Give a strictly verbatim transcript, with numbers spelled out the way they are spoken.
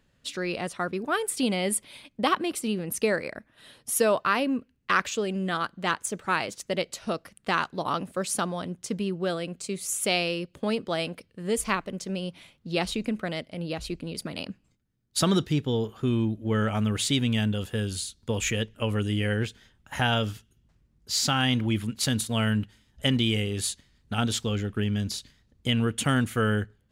as Harvey Weinstein is, that makes it even scarier. So I'm actually not that surprised that it took that long for someone to be willing to say point blank, this happened to me. Yes, you can print it. And yes, you can use my name. Some of the people who were on the receiving end of his bullshit over the years have signed, we've since learned, N D As, non-disclosure agreements, in return for